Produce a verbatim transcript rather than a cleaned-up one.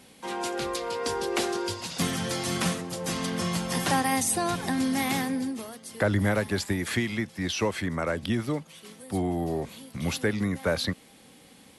Καλημέρα και στη φίλη τη Σόφη Μαραγκίδου που μου στέλνει τα